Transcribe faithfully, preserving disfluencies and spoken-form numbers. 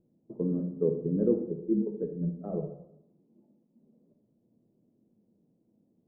con nuestro primer objetivo segmentado.